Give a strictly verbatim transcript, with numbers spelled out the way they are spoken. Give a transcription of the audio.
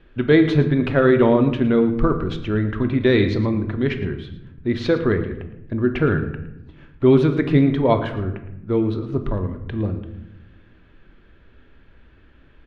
Debates had been carried on to no purpose during twenty days among the commissioners. They separated and returned, those of the king to Oxford, those of the Parliament to London.